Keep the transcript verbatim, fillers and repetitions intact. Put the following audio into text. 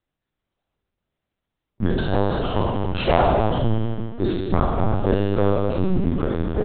Mit einfachen Scharfen ist man am Bäcker gegenüber